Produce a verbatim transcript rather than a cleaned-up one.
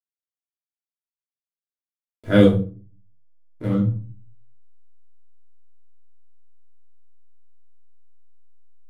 حلو. تمام.